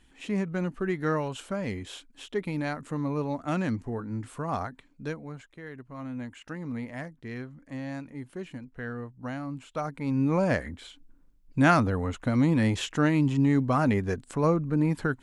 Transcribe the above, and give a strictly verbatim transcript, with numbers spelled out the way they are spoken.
She had been a pretty girl's face, sticking out from a little unimportant frock that was carried upon an extremely active and efficient pair of brown stockinged legs. Now there was coming a strange new body that flowed beneath her